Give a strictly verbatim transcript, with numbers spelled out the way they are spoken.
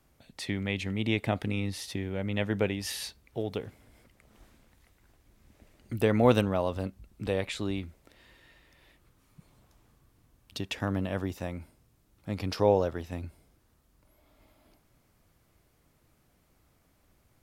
to major media companies to, I mean, everybody's older. They're more than relevant. They actually determine everything and control everything.